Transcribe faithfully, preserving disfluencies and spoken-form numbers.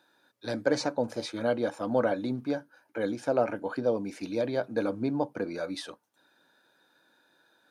La empresa concesionaria Zamora Limpia realiza la recogida domiciliaria de los mismos previo aviso.